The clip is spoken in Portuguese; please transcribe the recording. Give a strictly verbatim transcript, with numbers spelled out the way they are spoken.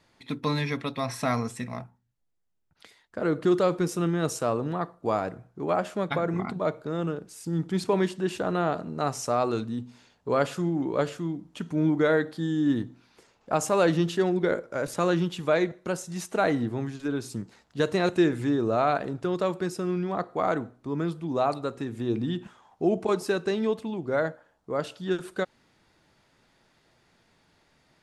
que tu planejou pra tua sala, sei lá? Cara, o que eu tava pensando na minha sala? Um aquário. Eu acho um aquário muito Aquário. bacana, sim, principalmente deixar na, na sala ali. Eu acho, acho, tipo, um lugar que. A sala a gente é um lugar. A sala a gente vai pra se distrair, vamos dizer assim. Já tem a T V lá, então eu tava pensando em um aquário, pelo menos do lado da T V ali, ou pode ser até em outro lugar. Eu acho que ia ficar